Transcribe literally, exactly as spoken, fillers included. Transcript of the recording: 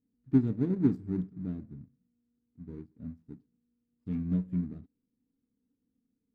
Because I've always heard about them, Boris answered, saying nothing about it.